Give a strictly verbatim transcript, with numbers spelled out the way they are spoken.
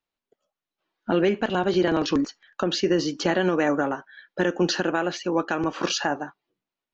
El vell parlava girant els ulls, com si desitjara no veure-la, per a conservar la seua calma forçada.